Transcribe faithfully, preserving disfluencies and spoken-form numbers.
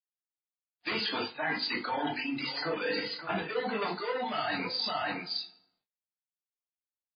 This was thanks to gold being discovered and the building of gold mines. mines.